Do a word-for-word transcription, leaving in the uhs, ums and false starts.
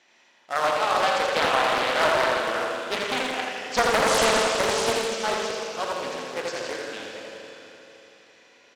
are like, oh, that's a dumb idea. So those same, those same types of Republicans and critics that you're